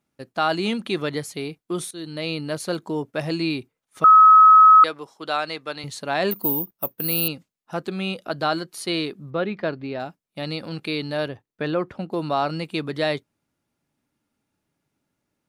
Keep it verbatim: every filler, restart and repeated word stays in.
तालीम की वजह से उस नई नस्ल को पहली जब खुदा ने बने इसराइल को अपनी हतमी अदालत से बरी कर दिया, यानी उनके नर पेलोठों को मारने के बजाय